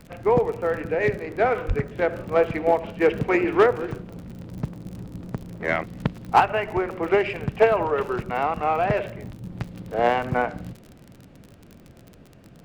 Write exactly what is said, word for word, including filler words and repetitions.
go over thirty days, and he doesn't, except unless he wants to just please Rivers. Yeah. I think we're in a position to tell Rivers now, not ask him. And uh,